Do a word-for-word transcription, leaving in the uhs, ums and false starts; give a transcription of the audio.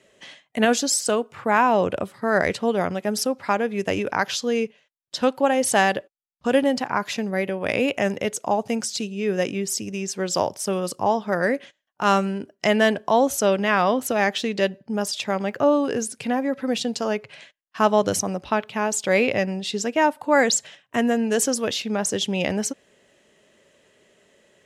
And I was just so proud of her. I told her, I'm like, I'm so proud of you that you actually took what I said, put it into action right away. And it's all thanks to you that you see these results. So it was all her. Um, and then also now, so I actually did message her. I'm like, oh, is, can I have your permission to like have all this on the podcast? Right. And she's like, yeah, of course. And then this is what she messaged me. And this